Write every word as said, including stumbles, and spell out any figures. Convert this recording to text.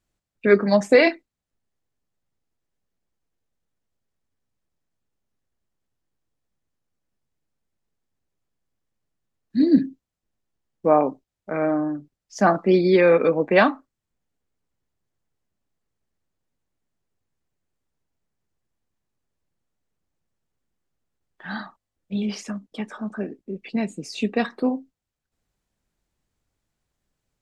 Tu veux commencer? Hmm, Waouh. Euh, c'est un pays euh, européen? Ah, mille huit cent quatre-vingt-treize. Et punaise, c'est super tôt.